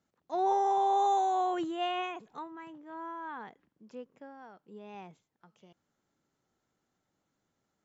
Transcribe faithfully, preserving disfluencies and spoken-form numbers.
Oh yes! Oh my god! Jacob. Yes. Okay.